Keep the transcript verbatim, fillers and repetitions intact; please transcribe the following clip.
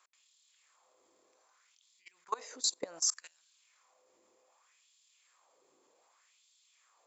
любовь успенская